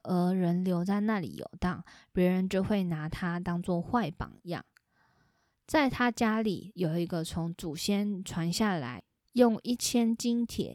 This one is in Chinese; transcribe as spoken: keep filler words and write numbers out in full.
而人留在那里游荡，别人就会拿他当作坏榜样。在他家里有一个从祖先传下来用一千斤铁